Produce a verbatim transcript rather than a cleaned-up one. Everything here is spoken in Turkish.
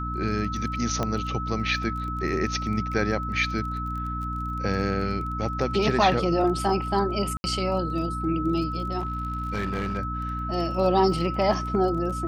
e, gidip insanları toplamıştık, e, etkinlikler yapmıştık. E, hatta bir İyi kere fark şey... ediyorum. Sanki sen eski şeyi özlüyorsun gibime geliyor. Öyle öyle. Ee, öğrencilik hayatını özlüyorsun